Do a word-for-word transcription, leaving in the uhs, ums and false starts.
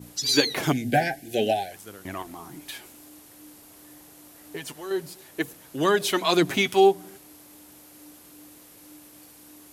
that combat the lies that are in our mind. It's words, if words from other people